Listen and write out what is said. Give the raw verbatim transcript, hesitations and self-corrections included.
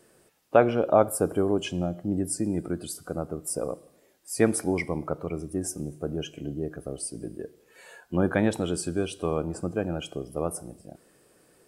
Также акция приурочена к медицине и правительству Канады в целом, всем службам, которые задействованы в поддержке людей, оказавшихся в беде. Ну и, конечно же, себе, что, несмотря ни на что, сдаваться нельзя.